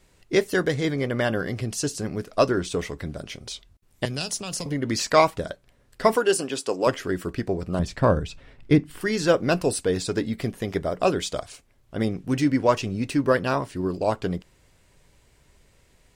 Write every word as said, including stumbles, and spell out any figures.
if they're behaving in a manner inconsistent with other social conventions. And that's not something to be scoffed at. Comfort isn't just a luxury for people with nice cars. It frees up mental space so that you can think about other stuff. I mean, would you be watching YouTube right now if you were locked in a